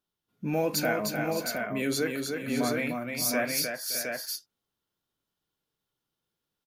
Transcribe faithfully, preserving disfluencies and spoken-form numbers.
Motown, Motown, Motown. Music, music, music, money, money, sex, sex, sex.